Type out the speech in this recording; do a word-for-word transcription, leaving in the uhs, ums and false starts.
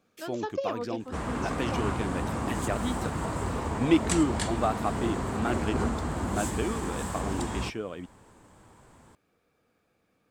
font que, par exemple, la pêche du requin va être interdite, mais qu'on va attraper malgré tout, malgré eux, parlons des pêcheurs évidemment.